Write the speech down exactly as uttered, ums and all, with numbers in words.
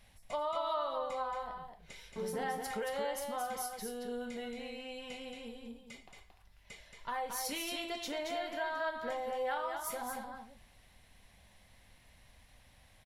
Oh, why? 'Cause that's Christmas to me. I see the children play outside.